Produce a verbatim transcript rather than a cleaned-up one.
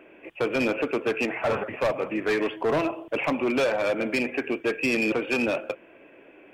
سجلنا ستة وثلاثين حالة إصابة بفيروس كورونا. الحمد لله من بين ستة وثلاثين سجلنا